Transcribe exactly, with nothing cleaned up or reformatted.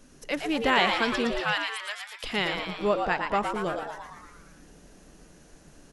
Every day, hunting parties left the camp and brought back buffalo.